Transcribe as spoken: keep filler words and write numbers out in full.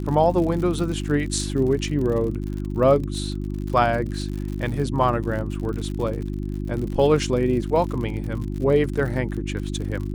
From all the windows of the streets through which he rode, rugs, flags, and his monograms were displayed, and the Polish ladies welcoming him waved their handkerchiefs to him.